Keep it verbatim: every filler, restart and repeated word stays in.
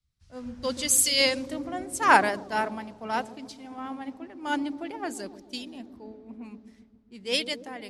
Tot ce se întâmplă în țară, dar manipulat când cineva manipulează cu tine, cu ideile tale,